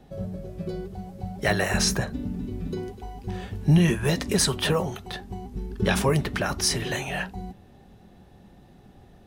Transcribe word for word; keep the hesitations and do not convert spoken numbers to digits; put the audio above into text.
Jag läste. Nuet är så trångt. Jag får inte plats i det längre.